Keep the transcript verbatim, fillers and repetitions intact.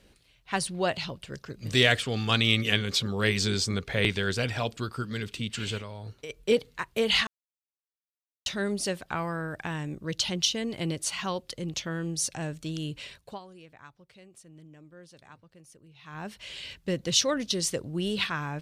Has what helped recruitment? The actual money and, and some raises and the pay there. Has that helped recruitment of teachers at all? It it, it has in terms of our um, retention, and it's helped in terms of the quality of applicants and the numbers of applicants that we have. But the shortages that we have